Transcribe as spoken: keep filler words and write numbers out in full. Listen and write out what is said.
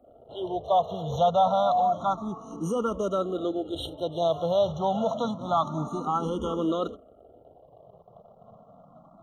वो काफ़ी ज़्यादा है और काफ़ी ज़्यादा तादाद में लोगों की शिरकत यहाँ पे है जो मुख्तलिफ इलाकों से आए हैं, चाहे वो नॉर्थ